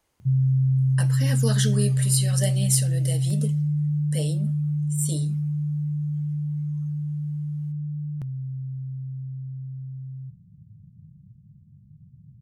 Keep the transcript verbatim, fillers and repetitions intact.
Après avoir joué plusieurs années sur le David, Payne, C.